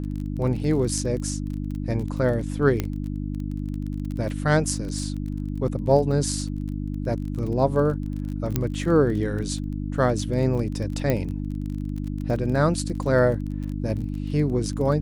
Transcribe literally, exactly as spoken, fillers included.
when he was six and Claire three. That Francis, with a boldness that the lover of mature years tries vainly to attain, had announced to Claire that he was going